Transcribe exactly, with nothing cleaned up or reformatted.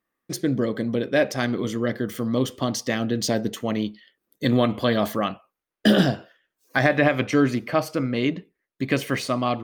It's been broken, but at that time it was a record for most punts downed inside the twenty in one playoff run. I had to have a jersey custom made because for some odd